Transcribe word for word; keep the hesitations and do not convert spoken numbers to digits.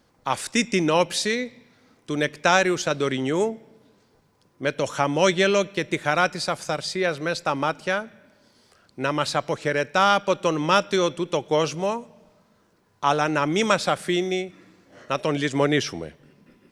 αυτή την όψη του νεκτάριου Σαντορινιού, με το χαμόγελο και τη χαρά της αυθαρσίας μέσα στα μάτια, να μας αποχαιρετά από τον μάταιο τούτο κόσμο, αλλά να μην μας αφήνει να τον λησμονήσουμε.